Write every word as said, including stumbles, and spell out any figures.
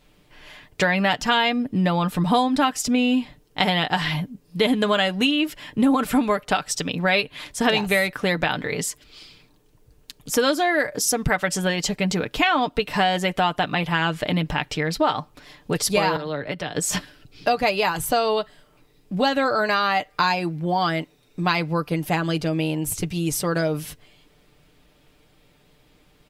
During that time, no one from home talks to me. And uh, then when I leave, no one from work talks to me, right? So having yes. very clear boundaries. So those are some preferences that I took into account because I thought that might have an impact here as well, which, spoiler yeah. alert, it does. Okay, yeah. So whether or not I want my work and family domains to be sort of